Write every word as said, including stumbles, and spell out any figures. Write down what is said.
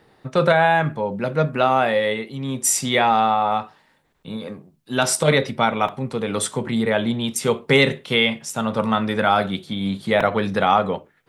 tanto tempo, bla bla bla, e inizia. in- La storia ti parla appunto dello scoprire all'inizio perché stanno tornando i draghi, chi, chi era quel drago.